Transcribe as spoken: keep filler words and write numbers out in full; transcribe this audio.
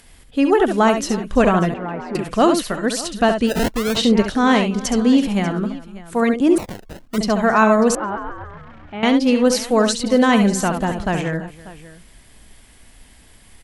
He would have liked to put on a dry suit of clothes first, but the apparition declined to leave him for an instant until her hour was up, and he was forced to deny himself that pleasure.